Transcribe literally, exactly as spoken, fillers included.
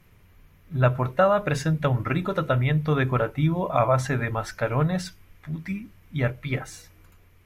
La portada presenta un rico tratamiento decorativo a base de mascarones, putti y arpías.